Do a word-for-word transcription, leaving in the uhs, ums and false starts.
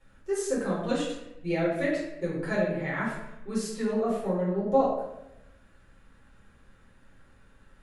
This accomplished, the outfit, though cut in half, was still a formidable bulk.